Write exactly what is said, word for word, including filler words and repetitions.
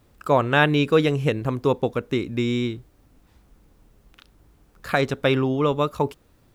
ก่อนหน้านี้ก็ยังเห็นทำตัวปกติดีใครจะไปรู้แล้วว่าเขา